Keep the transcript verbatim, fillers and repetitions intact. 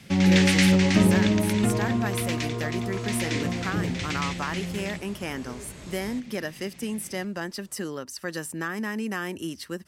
Irresistible Desserts. Start by saving thirty-three percent with Prime on all body care and candles. Then get a fifteen stem bunch of tulips for just nine ninety-nine each with